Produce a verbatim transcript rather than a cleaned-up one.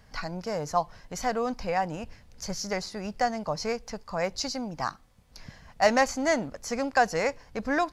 단계에서 새로운 대안이 제시될 수 있다는 것이 특허의 취지입니다. 엠에스는 지금까지 블록